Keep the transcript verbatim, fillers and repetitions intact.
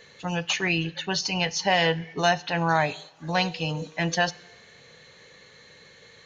from the tree, twisting its head left and right, blinking and testing.